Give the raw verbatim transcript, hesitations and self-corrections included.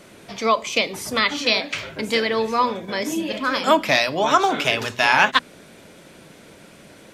Drop shit and smash shit and do it all wrong most of the time. Okay, well, I'm okay with that.